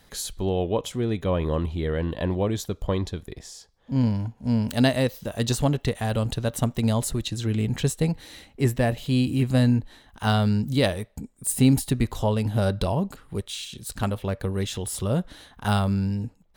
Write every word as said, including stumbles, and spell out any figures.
explore what's really going on here and, and what is the point of this. Mm, mm. And I, I, I just wanted to add on to that something else which is really interesting is that he even, um, yeah, seems to be calling her dog, which is kind of like a racial slur. Um,